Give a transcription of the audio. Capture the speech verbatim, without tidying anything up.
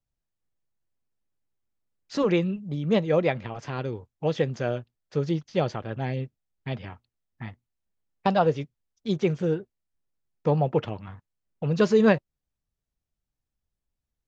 树林里面有两条岔路，我选择足迹较少的那一那一条。哎，看到的景意境是多么不同啊！我们就是因为